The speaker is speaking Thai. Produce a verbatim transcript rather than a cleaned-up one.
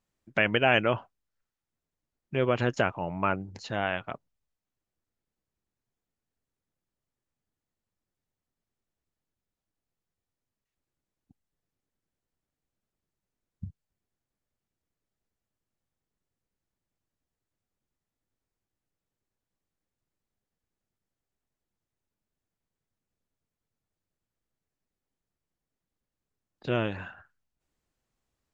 ไปไม่ได้เนาะด้วยวัฏจักรของมันใช่ครับใช่